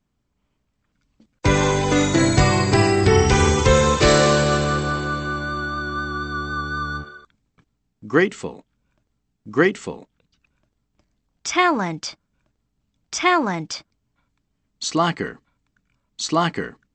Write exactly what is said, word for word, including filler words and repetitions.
Grateful, grateful. Talent, talent. Slacker, slacker.